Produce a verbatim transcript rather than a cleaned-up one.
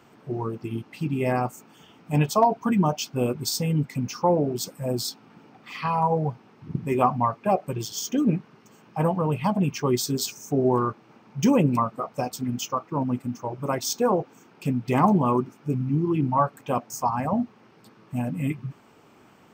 or the P D F, and it's all pretty much the, the same controls as how they got marked up. But as a student, I don't really have any choices for doing markup. That's an instructor-only control, but I still can download the newly marked up file, and it